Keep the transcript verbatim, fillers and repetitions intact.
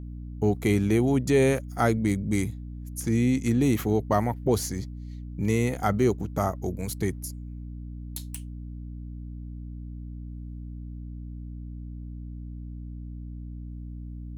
Òkè Ìléwó jẹ́ agbègbè tí ilé ìfowópamọ́ pọ̀ sí ní Abẹ́òkúta, Ogun State.